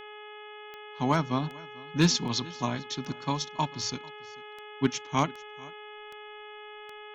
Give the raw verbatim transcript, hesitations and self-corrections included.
However, this was applied to the coast opposite, which part